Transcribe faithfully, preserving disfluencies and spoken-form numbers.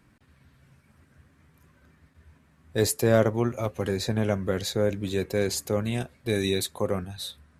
Este árbol aparece en el anverso del billete de Estonia de diez coronas.